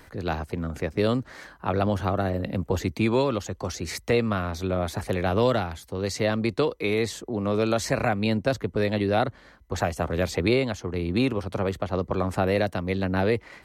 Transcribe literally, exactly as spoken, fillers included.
que es la financiación. Hablamos ahora en, en positivo, los ecosistemas, las aceleradoras, todo ese ámbito es una de las herramientas que pueden ayudar pues a desarrollarse bien, a sobrevivir. Vosotros habéis pasado por Lanzadera, también la nave